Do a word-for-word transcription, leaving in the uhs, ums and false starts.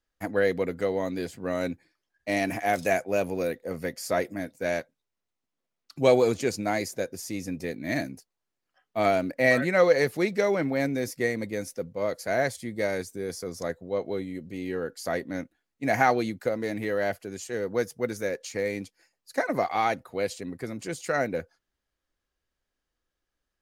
we're able to go on this run and have that level of, of excitement that, well, it was just nice that the season didn't end. Um, and, right. you know, if we go and win this game against the Bucks, I asked you guys this. I was like, what will you be your excitement? You know, how will you come in here after the show? What's, what does that change? It's kind of an odd question because I'm just trying to